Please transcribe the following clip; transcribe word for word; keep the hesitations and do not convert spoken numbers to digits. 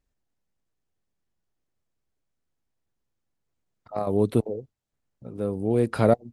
हाँ वो तो है। मतलब वो एक खराब